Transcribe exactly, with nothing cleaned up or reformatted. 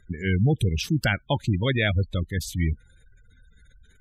motoros futár, aki vagy elhagyta a kesztyűjét,